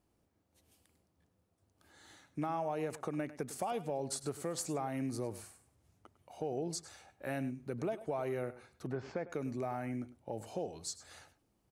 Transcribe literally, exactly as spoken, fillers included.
Now I have connected five volts to the first lines of holes and the black wire to the second line of holes.